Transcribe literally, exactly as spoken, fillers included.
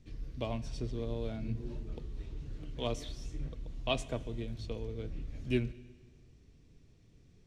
bounces as well, and last last couple games, so it didn't